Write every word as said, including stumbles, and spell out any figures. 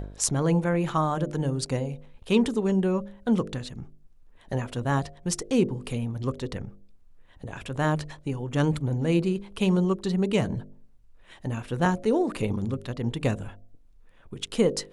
smelling very hard at the nosegay, came to the window and looked at him. And after that Mister Abel came and looked at him. And after that the old gentleman and lady came and looked at him again. And after that they all came and looked at him together, which Kit